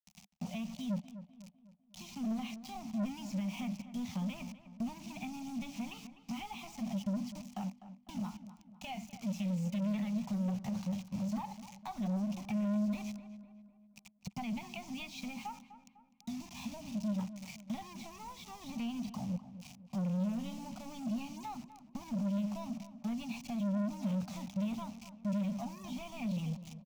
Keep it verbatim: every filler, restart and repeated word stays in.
أكيد كيف ما لاحظتوا بالنسبة لهاد الخليط ممكن أنني نضيف عليه وعلى حسب أشنو متوفر، إما كاس ديال الزبيب اللي غادي يكون مرتبط بالمزهر، أو ممكن أنني نضيف تقريبا كاس ديال الشريحة ديال الحليب هدية. غادي نتوما شنو نجري عندكم ونرجعو للمكون ديالنا ونقول لكم غادي نحتاجو معلقة كبيرة ديال أم جلاجل